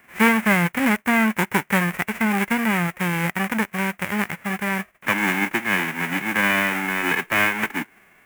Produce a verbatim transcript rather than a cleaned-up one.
Vâng, và cái lễ tang của cuộc tình xảy ra như thế nào thì anh có được nghe kể lại không thưa anh? Trong những cái ngày mà diễn ra lễ tang thì